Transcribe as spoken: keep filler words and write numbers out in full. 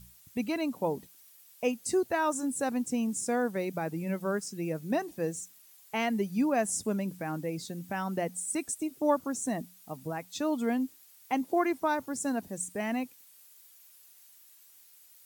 Beginning quote. A two thousand seventeen survey by the University of Memphis and the U S Swimming Foundation found that sixty-four percent of Black children and forty-five percent of Hispanic